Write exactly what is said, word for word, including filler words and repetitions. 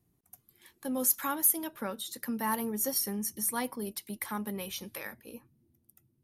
The most promising approach to combating resistance is likely to be combination therapy.